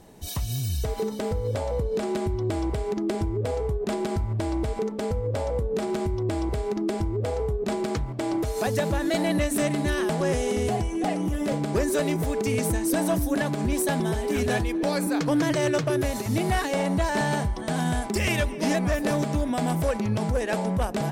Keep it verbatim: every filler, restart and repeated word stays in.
Pachapa menenezeri nawe wenzo nifutisa swezo funa kunisa malila nipoza omalelo pamene ninaenda yepene utuma mafoni nobwera kupapa